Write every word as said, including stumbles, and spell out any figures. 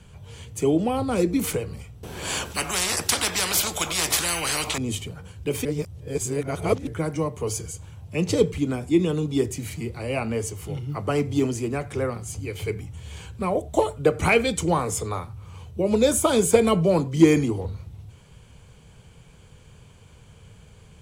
Te woman na e bi frame. But do e to da bia me so kodi akira wo health ministry. The fear is a gradual process. And chepi na ye nuanu bi atifie aye nurse for aban bi em se nya clearance ye fa bi. Now the private ones na wo mo ne sign say na bond bi ani ho.